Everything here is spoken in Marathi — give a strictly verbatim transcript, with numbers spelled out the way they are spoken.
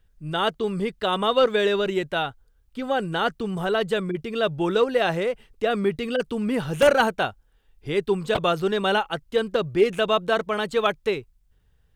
ना तुम्ही कामावर वेळेवर येता किंवा ना तुम्हाला ज्या मीटिंगला बोलावले आहे त्या मीटिंगला तुम्ही हजर राहता, हे तुमच्या बाजूने मला अत्यंत बेजबाबदारपणाचे वाटते.